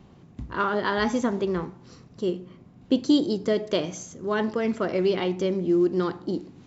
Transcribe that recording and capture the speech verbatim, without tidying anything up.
I'll, I'll ask you something now. Okay, picky eater test, one point for every item you would not eat.